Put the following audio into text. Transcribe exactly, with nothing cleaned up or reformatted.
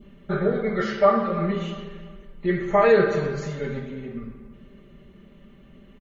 Bogen gespannt und mich dem Pfeil zum Ziel gegeben.